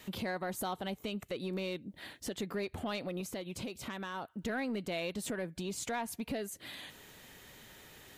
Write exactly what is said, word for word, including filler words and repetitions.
care of ourselves. And I think that you made such a great point when you said you take time out during the day to sort of de-stress, because